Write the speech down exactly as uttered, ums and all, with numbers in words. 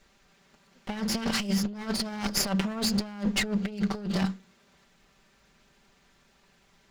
but he's not uh, supposed to be good.